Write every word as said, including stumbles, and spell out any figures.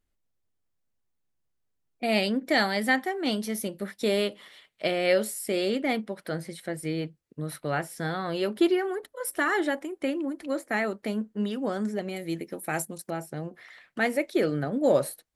É, então, exatamente assim, porque é, eu sei da importância de fazer musculação e eu queria muito gostar, eu já tentei muito gostar. Eu tenho mil anos da minha vida que eu faço musculação, mas é aquilo, não gosto.